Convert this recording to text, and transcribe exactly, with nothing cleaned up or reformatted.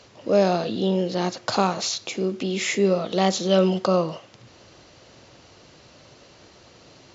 Well, in that case, to be sure, let them go.